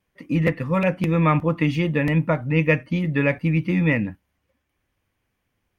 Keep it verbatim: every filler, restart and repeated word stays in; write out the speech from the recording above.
Il est relativement protégé d'un impact négatif de l'activité humaine.